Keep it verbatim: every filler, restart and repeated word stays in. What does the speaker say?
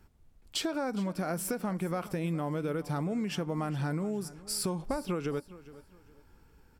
چقدر متاسفم که وقت این نامه داره تموم میشه و من هنوز صحبت راجع به